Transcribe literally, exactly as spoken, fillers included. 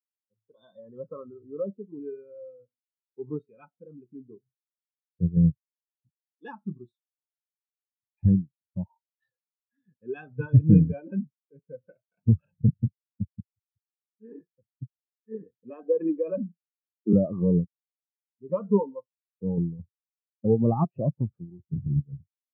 يعني مثلا يونايتد و... وبروسيا راح فرق من الاثنين دول. تمام. لاعب في بروسيا. حلو صح. اللاعب ده ارنينج هالاند. اللاعب ده ارنينج هالاند. لا غلط بجد والله. والله هو ما لعبش اصلا في بروسيا.